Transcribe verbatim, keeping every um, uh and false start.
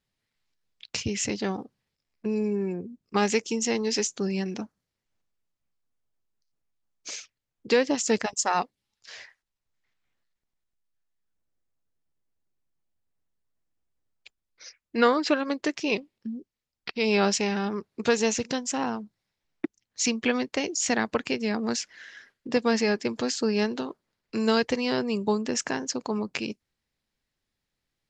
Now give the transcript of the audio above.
qué sé yo, mm, más de quince años estudiando. Yo ya estoy cansado. No, solamente que, que, o sea, pues ya estoy cansada. Simplemente será porque llevamos demasiado tiempo estudiando. No he tenido ningún descanso, como que